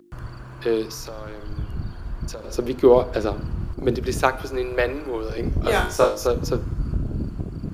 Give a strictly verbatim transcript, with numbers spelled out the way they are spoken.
Øh, så, øhm, så, så vi gjorde, altså, men det blev sagt på sådan en mandemåde, ikke? Og ja. så, så, så